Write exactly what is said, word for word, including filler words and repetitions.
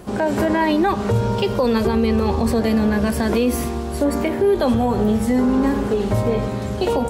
ぐらいの結構長めのお袖の長さです。そしてフードも二重になっていて結構